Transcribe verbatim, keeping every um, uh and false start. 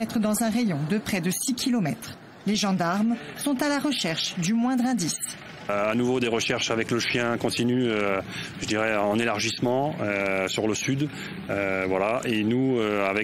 Être dans un rayon de près de six kilomètres. Les gendarmes sont à la recherche du moindre indice. Euh, à nouveau, des recherches avec le chien continuent, euh, je dirais, en élargissement euh, sur le sud. Euh, voilà. Et nous, euh, avec